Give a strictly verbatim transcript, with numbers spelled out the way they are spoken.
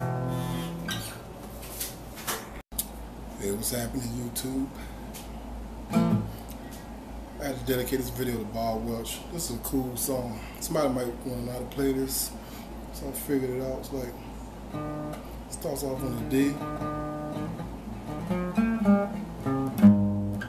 Hey, what's happening, YouTube? I had to dedicate this video to Bob Welch. This is a cool song. Somebody might want to know how to play this, so I figured it out. It's like, it starts off on the D.